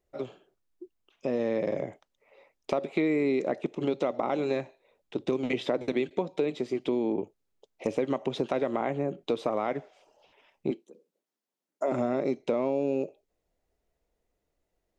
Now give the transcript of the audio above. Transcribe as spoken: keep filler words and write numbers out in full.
É, sabe que aqui pro meu trabalho, né? Tu ter um mestrado é bem importante, assim, tu recebe uma porcentagem a mais, né, do teu salário. En- Aham, então,